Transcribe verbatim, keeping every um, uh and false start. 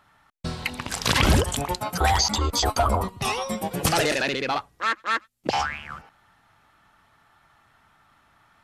Class teacher go.